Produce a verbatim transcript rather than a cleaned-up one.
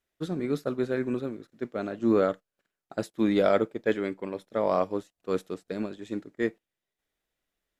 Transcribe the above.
tus amigos, tal vez hay algunos amigos que te puedan ayudar a estudiar o que te ayuden con los trabajos y todos estos temas. Yo siento que